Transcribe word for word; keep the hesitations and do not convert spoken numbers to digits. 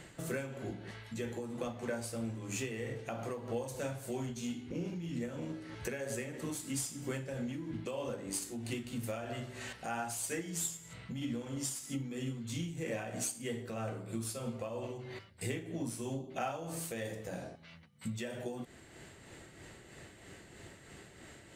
Franco, de acordo com a apuração do G E, a proposta foi de um milhão trezentos e cinquenta mil dólares, o que equivale a seis milhões e meio de reais. E é claro que o São Paulo recusou a oferta. De acordo